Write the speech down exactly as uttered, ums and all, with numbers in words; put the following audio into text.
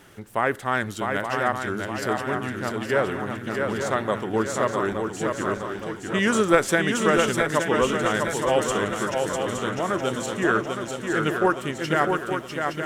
Five times in that chapter, he says, when you come together, when he's talking about the Lord's Supper in particular. He uses that same expression a couple of other times also in First Corinthians, and one of them is here in the fourteenth chapter.